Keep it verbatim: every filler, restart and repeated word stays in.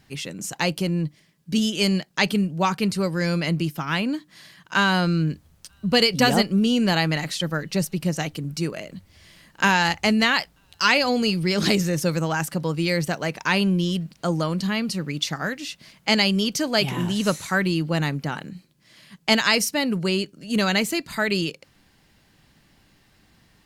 situations. I can be in, I can walk into a room and be fine. Um, but it doesn't yep. mean that I'm an extrovert just because I can do it. Uh, and that I only realized this over the last couple of years that like I need alone time to recharge and I need to like yes. leave a party when I'm done. And I spend way, you know, and I say party